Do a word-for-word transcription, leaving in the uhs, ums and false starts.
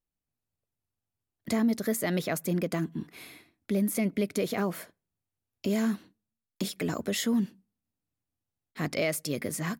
Damit riss er mich aus den Gedanken. Blinzelnd blickte ich auf. »Ja, ich glaube schon.« »Hat er es dir gesagt?«